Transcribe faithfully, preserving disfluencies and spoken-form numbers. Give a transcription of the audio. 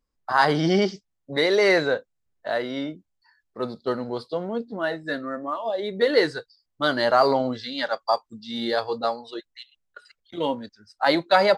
Aí, beleza. Aí, o produtor não gostou muito, mas é normal. Aí, beleza. Mano, era longe, hein? Era papo de ia rodar uns oitenta quilômetros. Aí o carro ia